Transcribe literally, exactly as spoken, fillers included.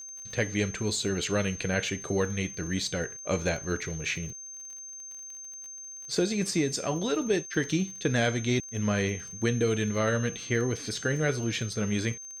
TechVM tool service running can actually coordinate the restart of that virtual machine. So as you can see, it's a little bit tricky to navigate in my windowed environment here with the screen resolutions that I'm using.